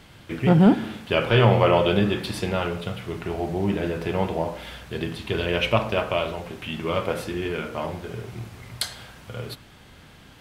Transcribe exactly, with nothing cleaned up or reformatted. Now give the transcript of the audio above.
Mm-hmm. Puis après, on va leur donner des petits scénarios. Tiens, tu veux que le robot il aille à tel endroit. Il y a des petits quadrillages par terre, par exemple, et puis il doit passer, euh, par exemple, de, euh,